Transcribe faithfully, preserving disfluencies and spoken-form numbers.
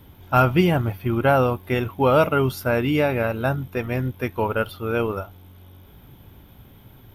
Habíame figurado que el jugador rehusaría galantemente cobrar su deuda.